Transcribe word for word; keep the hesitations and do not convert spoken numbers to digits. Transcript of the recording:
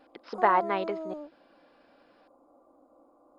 It's a bad night, isn't it?